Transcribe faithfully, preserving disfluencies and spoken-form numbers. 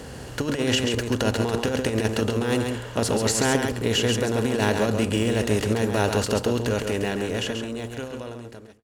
Tud és mit kutat ma a történettudomány az ország és részben a világ addigi életét megváltoztató történelmi eseményekről, valamint a